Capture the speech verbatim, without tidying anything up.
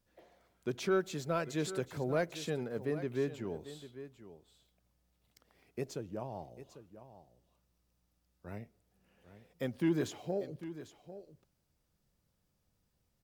The church is not just a collection of individuals. It's a y'all. It's a y'all. Right? Right? And through this whole, and through this whole